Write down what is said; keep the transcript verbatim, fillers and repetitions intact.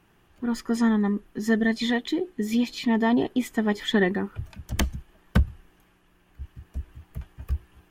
"Rozkazano nam zebrać rzeczy, zjeść śniadanie i stawać w szeregach."